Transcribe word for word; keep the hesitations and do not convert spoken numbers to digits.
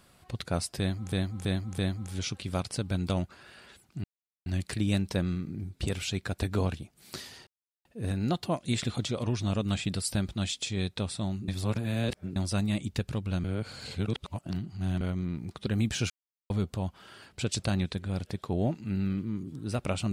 podcasty wy, wy, wy w wyszukiwarce będą klientem pierwszej kategorii. No to jeśli chodzi o różnorodność i dostępność, to są wzory rozwiązania i te problemy, które mi przyszły po przeczytaniu tego artykułu. Zapraszam